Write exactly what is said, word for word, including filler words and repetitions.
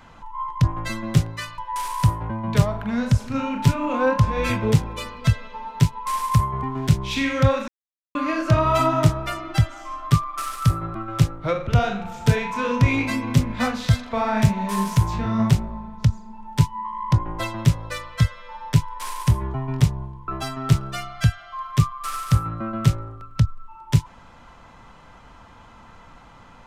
Darkness flew to her table. She rose into his arms. Her blood fatally hushed by his charms.